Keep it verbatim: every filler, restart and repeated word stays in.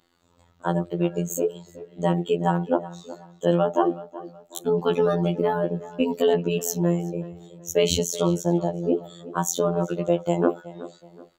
అదొకటి పెట్టేసి దానికి దాంట్లో తర్వాత ఇంకోటి మన దగ్గర పింక్ కలర్ బీడ్స్ ఉన్నాయండి, స్పేషియస్ స్టోన్స్ అంటారు ఇవి. ఆ స్టోన్ ఒకటి పెట్టాను.